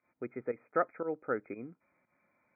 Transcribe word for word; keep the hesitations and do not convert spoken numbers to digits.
which is a structural protein,